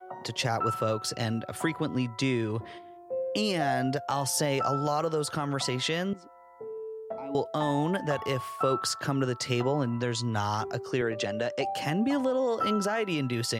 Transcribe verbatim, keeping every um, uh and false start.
to chat with folks and frequently do. And I'll say a lot of those conversations, I will own that if folks come to the table and there's not a clear agenda, it can be a little anxiety inducing.